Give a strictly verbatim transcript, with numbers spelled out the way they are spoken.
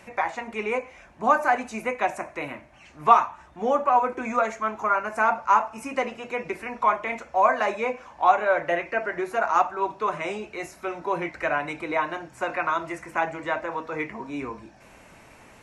Passion के लिए बहुत सारी चीजें कर सकते हैं। वाह, more power to you Ayushman Khurana साहब, आप इसी तरीके के डिफरेंट कंटेंट्स और लाइए। और डायरेक्टर प्रोड्यूसर आप लोग तो हैं ही इस फिल्म को हिट कराने के लिए। आनंद सर का नाम जिसके साथ जुड़ जाता है वो तो हिट होगी ही होगी।